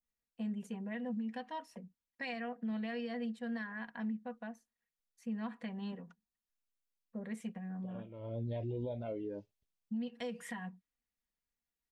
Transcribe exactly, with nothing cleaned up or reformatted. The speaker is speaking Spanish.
en diciembre del dos mil catorce, pero no le había dicho nada a mis papás, sino hasta enero. Pobrecita mi Para mamá. no dañarle la Navidad. Mi- exacto.